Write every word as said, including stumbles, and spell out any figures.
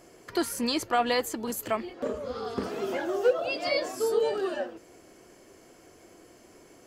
кто с ней справляется быстро.